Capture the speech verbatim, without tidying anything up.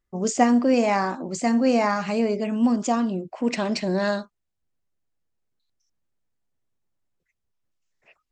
吴三桂啊，吴三桂啊，还有一个什么孟姜女哭长城啊。